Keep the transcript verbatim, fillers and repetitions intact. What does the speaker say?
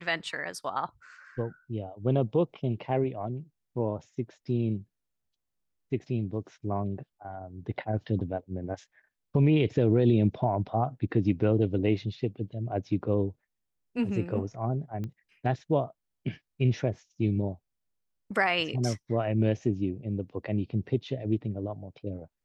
adventure as well. So yeah, when a book can carry on for sixteen, sixteen books long, um, the character development, that's, for me, it's a really important part because you build a relationship with them as you go, mm-hmm. as it goes on. And that's what interests you more. Right. It's kind of what immerses you in the book, and you can picture everything a lot more clearer.